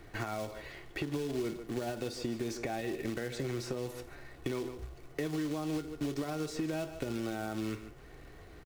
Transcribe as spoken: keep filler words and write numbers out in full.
how people would rather see this guy embarrassing himself. You know, everyone would, would rather see that than um,